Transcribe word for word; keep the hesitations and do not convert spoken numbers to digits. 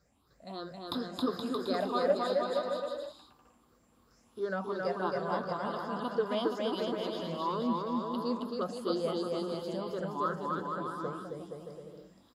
And, and, and so you get a heart attack. You're not going to get a heart attack. If the range is wrong, if you plus C, you're still going to heart attack.